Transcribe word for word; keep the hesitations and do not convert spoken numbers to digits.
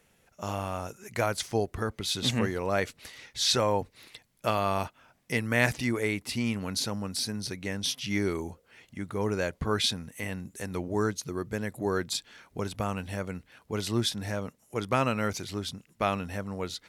uh, God's full purposes mm-hmm. for your life. So uh, in Matthew eighteen, when someone sins against you, you go to that person, and, and the words, the rabbinic words, what is bound in heaven, what is loosed in heaven, what is bound on earth is loosed, bound in heaven, what is